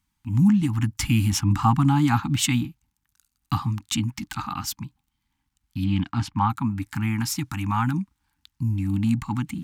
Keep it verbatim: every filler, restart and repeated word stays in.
मूल्यवृद्धेः सम्भावनायाः विषये अहं चिन्तितः अस्मि, येन अस्माकं विक्रयणस्य परिमाणं न्यूनीभवति।